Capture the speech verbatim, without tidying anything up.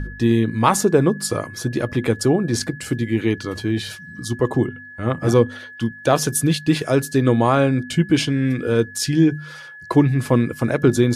die Masse der Nutzer sind die Applikationen, die es gibt für die Geräte, natürlich super cool. Ja? Also du darfst jetzt nicht dich als den normalen, typischen äh, Zielkunden von, von Apple sehen.